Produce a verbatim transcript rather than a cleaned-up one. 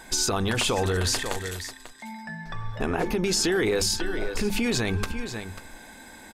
on your shoulders. And that can be serious, confusing,